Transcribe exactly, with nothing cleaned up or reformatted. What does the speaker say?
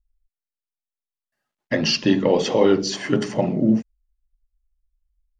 Ein Steg aus Holz führt vom Ufer